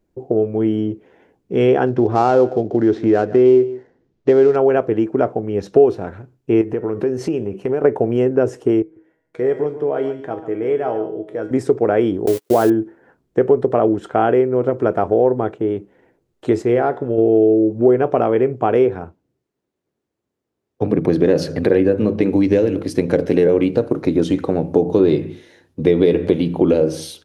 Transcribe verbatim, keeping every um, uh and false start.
como muy eh, antojado, con curiosidad de, de ver una buena película con mi esposa, eh, de pronto en cine. ¿Qué me recomiendas? ¿Qué, qué de pronto hay en cartelera o, o que has visto por ahí? ¿O cuál de pronto para buscar en otra plataforma que, que sea como buena para ver en pareja? Hombre, pues verás, en realidad no tengo idea de lo que está en cartelera ahorita porque yo soy como poco de, de ver películas